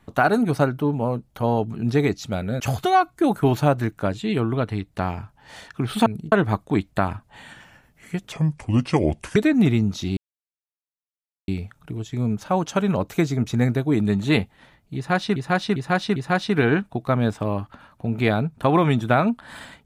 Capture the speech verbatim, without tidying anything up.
다른 교사들도 뭐 더 문제가 있지만은 초등학교 교사들까지 연루가 돼 있다. 그리고 수사를 받고 있다. 이게 참 도대체 어떻게 된 일인지, 그리고 지금 사후 처리는 어떻게 지금 진행되고 있는지 이 사실, 이 사실, 이 사실, 이 사실을 국감에서 공개한 더불어민주당